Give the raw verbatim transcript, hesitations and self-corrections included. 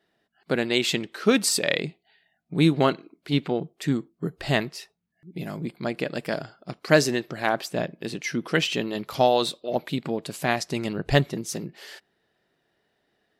But a nation could say, we want people to repent. You know, we might get like a, a president perhaps that is a true Christian and calls all people to fasting and repentance. And